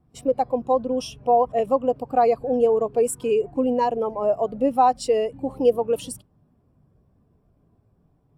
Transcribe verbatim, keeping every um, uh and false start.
Myśmy taką podróż po, w ogóle po krajach Unii Europejskiej kulinarną odbywać, kuchnie w ogóle wszystkich